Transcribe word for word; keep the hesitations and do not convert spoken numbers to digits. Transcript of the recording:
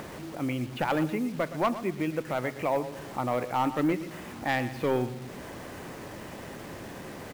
I mean, challenging, but once we build the private cloud on our on-premise, and so